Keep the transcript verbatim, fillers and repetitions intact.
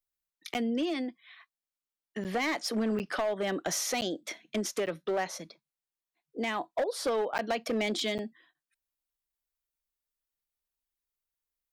And then that's when we call them a saint instead of blessed. Now, also, I'd like to mention